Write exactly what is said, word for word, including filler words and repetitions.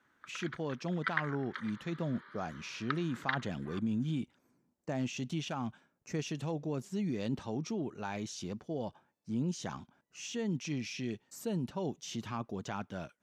识破中国大陆以推动软实力发展为名义，但实际上却是透过资源投注来胁迫、影响，甚至是渗透其他国家的